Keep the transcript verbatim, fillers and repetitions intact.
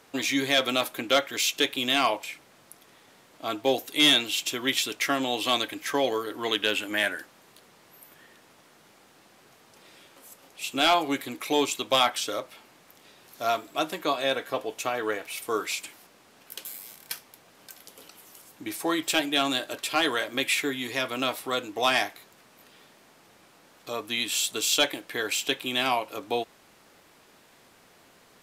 as you have enough conductors sticking out on both ends to reach the terminals on the controller, it really doesn't matter. So now we can close the box up. Um, I think I'll add a couple tie wraps first. Before you tighten down that, a tie wrap, make sure you have enough red and black of these, the second pair sticking out of both